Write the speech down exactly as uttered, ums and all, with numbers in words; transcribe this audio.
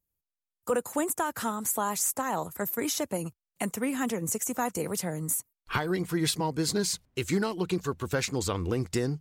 Go to quince.com slash style for free shipping and three sixty-five day returns. Hiring for your small business? If you're not looking for professionals on LinkedIn,